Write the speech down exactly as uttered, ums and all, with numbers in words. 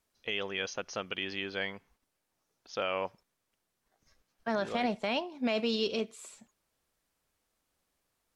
alias that somebody's using. So. Well, if like... anything, maybe it's